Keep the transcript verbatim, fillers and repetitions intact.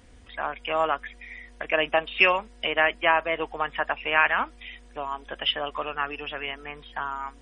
els arqueòlegs, perquè la intenció era ja haver-ho començat a fer ara, però amb tot això del coronavirus, evidentment, s'ha